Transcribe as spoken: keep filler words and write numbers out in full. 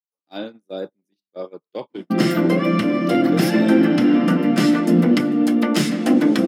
allen Seiten sichtbare Doppelgitterung der Küste.